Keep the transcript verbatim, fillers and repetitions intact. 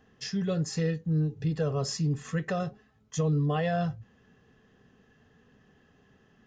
Schülern zählten Peter Racine Fricker, John Mayer,